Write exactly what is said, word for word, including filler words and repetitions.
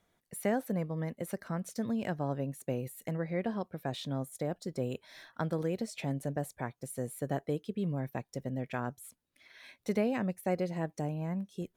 Sales enablement is a constantly evolving space, and we're here to help professionals stay up to date on the latest trends and best practices so that they can be more effective in their jobs. Today, I'm excited to have Diane